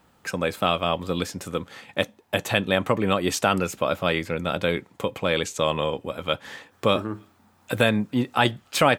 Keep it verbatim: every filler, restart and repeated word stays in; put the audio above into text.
on those five albums and listen to them intently. I'm probably not your standard Spotify user in that I don't put playlists on or whatever, but mm-hmm. then I try